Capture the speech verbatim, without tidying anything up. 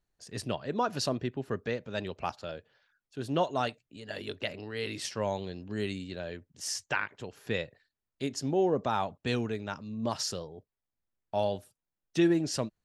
It's not. It might for some people for a bit, but then you'll plateau. So it's not like, you know, you're getting really strong and really, you know, stacked or fit. It's more about building that muscle of doing something